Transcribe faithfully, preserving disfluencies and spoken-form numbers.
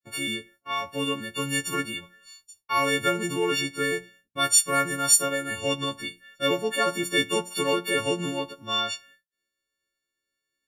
a podobne, to netvrdím. Ale je veľmi dôležité mať správne nastavené hodnoty. Lebo pokiaľ ty v tej top trojke hodnôt máš